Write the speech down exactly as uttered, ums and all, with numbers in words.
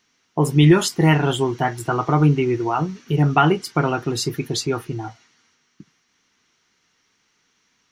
Els millors tres resultats de la prova individual eren vàlids per a la classificació final.